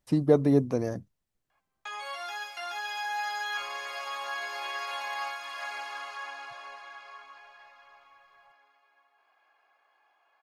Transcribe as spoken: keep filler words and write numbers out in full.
فيه بجد جدا يعني.